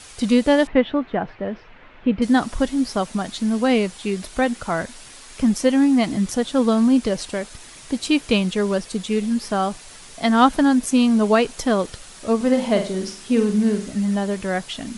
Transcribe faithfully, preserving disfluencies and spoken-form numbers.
To do that official justice, he did not put himself much in the way of Jude's bread cart, considering that in such a lonely district the chief danger was to Jude himself, and often on seeing the white tilt over the hedges he would move in another direction.